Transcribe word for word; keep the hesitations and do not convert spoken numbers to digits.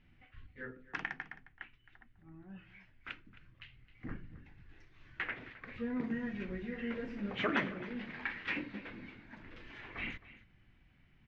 Here. Alright. General Manager, would you lead us in the Certainly.